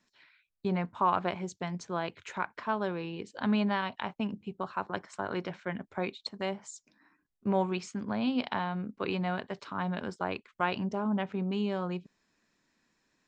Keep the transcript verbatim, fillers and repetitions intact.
you know, part of it has been to like track calories. I mean, I, I think people have like a slightly different approach to this more recently. Um, but you know, at the time it was like writing down every meal, even